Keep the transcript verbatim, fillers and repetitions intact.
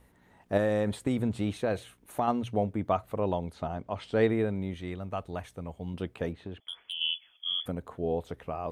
Um, Stephen G says fans won't be back for a long time. Australia and New Zealand had less than one hundred cases in a quarter crowd.